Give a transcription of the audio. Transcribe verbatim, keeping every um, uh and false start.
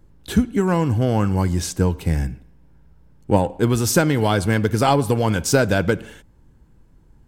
Toot your own horn while you still can. Well, it was a semi-wise man because I was the one that said that, but